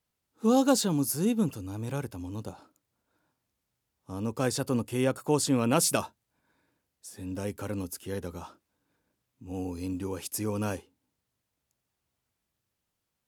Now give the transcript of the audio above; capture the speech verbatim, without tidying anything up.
我が社も随分と舐められたものだ。あの会社との契約更新はなしだ。先代からの付き合いだが、もう遠慮は必要ない。